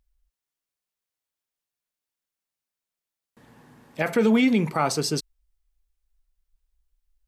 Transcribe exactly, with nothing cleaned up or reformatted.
After the weaving process is